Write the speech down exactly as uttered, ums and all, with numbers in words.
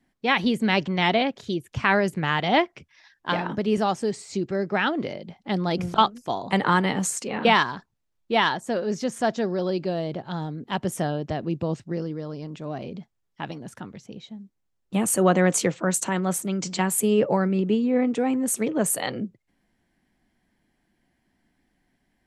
Yeah, he's magnetic. He's charismatic. Um, yeah. But he's also super grounded and like mm-hmm. thoughtful. And honest. Yeah. Yeah. Yeah. So it was just such a really good um, episode that we both really, really enjoyed having this conversation. Yeah. So whether it's your first time listening to Jessie or maybe you're enjoying this re-listen,